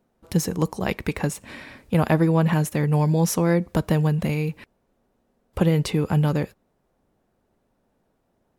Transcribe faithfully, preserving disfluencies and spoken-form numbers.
does it look like? Because, you know, everyone has their normal sword, but then when they put it into another